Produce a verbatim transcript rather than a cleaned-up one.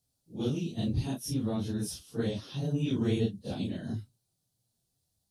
Willie and Patsy Rogers for a highly rated diner.